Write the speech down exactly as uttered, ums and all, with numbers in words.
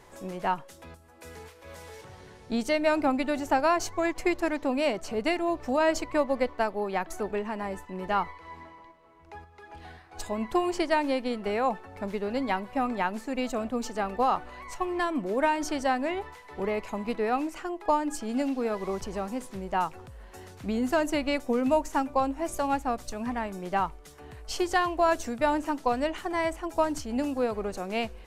있습니다. 이재명 경기도지사가 십오일 트위터를 통해 제대로 부활시켜보겠다고 약속을 하나 했습니다. 전통시장 얘기인데요. 경기도는 양평 양수리 전통시장과 성남 모란시장을 올해 경기도형 상권진흥구역으로 지정했습니다. 민선세계 골목 상권 활성화 사업 중 하나입니다. 시장과 주변 상권을 하나의 상권진흥구역으로 정해